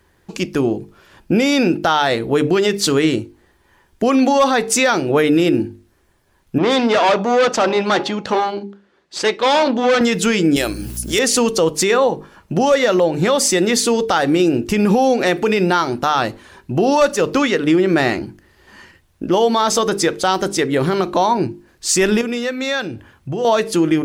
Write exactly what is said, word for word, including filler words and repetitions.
kitu nin tai wei bu ni chui pun bua hai chiang wei nin nin ya oi bua cha nin mai chiu thong se kong bua ni duy nhiệm Giêsu chầu chiếu bua ya long hiếu xiên Giêsu tại mình thiên hung em punin nàng tai bua chiều tu ya liu ni mèng lô ma sau ta chiệp trang ta chiệp nhiều hang nó con xiên liu ni miên bua oi chủ liu